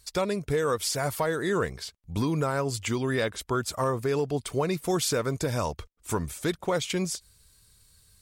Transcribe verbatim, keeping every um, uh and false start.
Stunning pair of sapphire earrings. Blue Nile's jewelry experts are available twenty-four seven to help. From fit questions